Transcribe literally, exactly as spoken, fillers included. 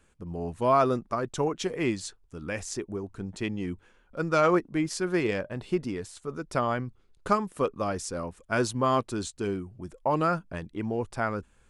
The more violent thy torture is, the less it will continue, and though it be severe and hideous for the time, comfort thyself as martyrs do, with honour and immortality.